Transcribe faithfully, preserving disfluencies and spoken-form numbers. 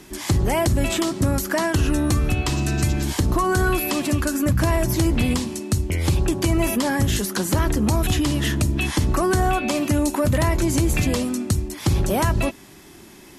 Ледве чутно скажу, коли у сутінках зникають сліди, і ти не знаєш, що сказати, мовчиш, коли один ти у квадраті зі стін. Я